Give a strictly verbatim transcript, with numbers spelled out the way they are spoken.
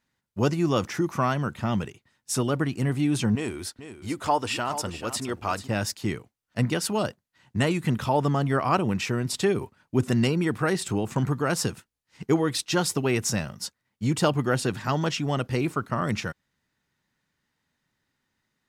Whether you love true crime or comedy, celebrity interviews or news, News. you call the you shots call the on shots what's in your podcast queue. And guess what? Now you can call them on your auto insurance too with the Name Your Price tool from Progressive. It works just the way it sounds. You tell Progressive how much you want to pay for car insurance.